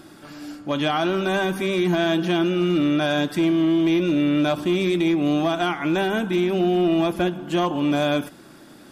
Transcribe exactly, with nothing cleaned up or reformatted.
وجعلنا فيها جنات من نخيل وأعناب وفجرنا